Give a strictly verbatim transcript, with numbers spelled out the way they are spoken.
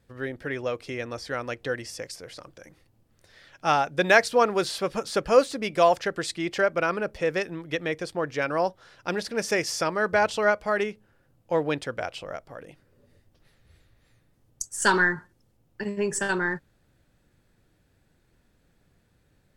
being pretty low key unless you're on like Dirty Sixth or something. Uh, the next one was supp- supposed to be golf trip or ski trip, but I'm going to pivot and get make this more general. I'm just going to say summer bachelorette party or winter bachelorette party. Summer. I think summer.